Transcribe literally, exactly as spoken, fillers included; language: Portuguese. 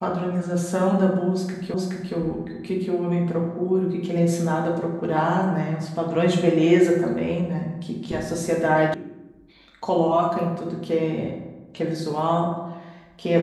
padronização da busca que busca que o que que o homem procura, o que que ele é ensinado a procurar, né, os padrões de beleza também, né, que que a sociedade coloca em tudo que é que é visual, que é